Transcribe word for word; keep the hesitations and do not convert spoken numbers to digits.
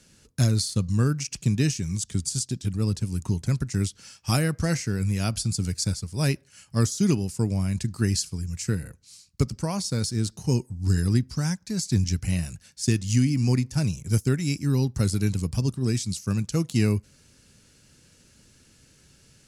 As submerged conditions, consistent in relatively cool temperatures, higher pressure, and the absence of excessive light are suitable for wine to gracefully mature. But the process is, quote, rarely practiced in Japan, said Yui Moritani, the thirty-eight-year-old president of a public relations firm in Tokyo.